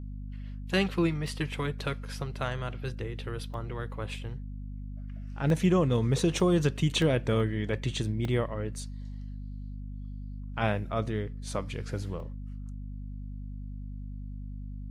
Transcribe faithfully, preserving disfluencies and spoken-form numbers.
Thankfully, Mister Choi took some time out of his day to respond to our question. And if you don't know, Mister Choi is a teacher at Delaware that teaches media arts and other subjects as well.